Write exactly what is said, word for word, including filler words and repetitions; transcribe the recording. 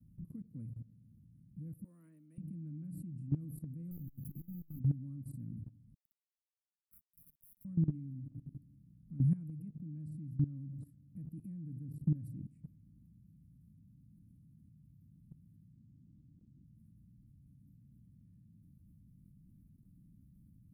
quickly. Therefore, I am making the message notes available to anyone who wants them. I will inform you on how to get the message notes at the end of this message.